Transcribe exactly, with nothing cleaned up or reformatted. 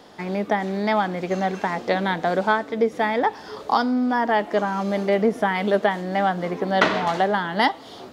അതിന് തന്നെ വന്നിരിക്കുന്ന ഒരു പാറ്റേൺ ആട്ടോ, ഒരു ഹാർട്ട് ഡിസൈനിൽ ഒന്നര ഗ്രാമിൻ്റെ ഡിസൈനിൽ തന്നെ വന്നിരിക്കുന്ന ഒരു മോഡലാണ്.